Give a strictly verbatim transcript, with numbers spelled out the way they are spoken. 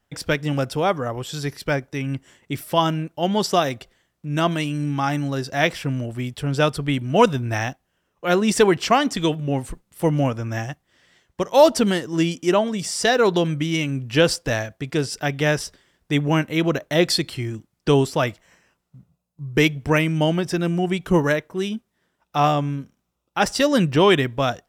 expecting whatsoever. I was just expecting a fun, almost like numbing, mindless action movie. It turns out to be more than that, or at least they were trying to go more for, for more than that. But ultimately, it only settled on being just that because I guess they weren't able to execute those like big brain moments in the movie correctly. Um, I still enjoyed it, but